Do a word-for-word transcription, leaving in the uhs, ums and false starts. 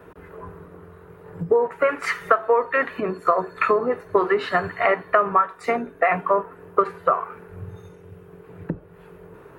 Buffett supported himself through his position at the Merchant Bank of Boston.